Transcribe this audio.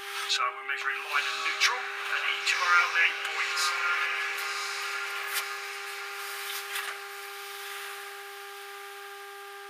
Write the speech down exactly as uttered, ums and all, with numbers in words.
So we're measuring line and neutral, and each of our out eight points.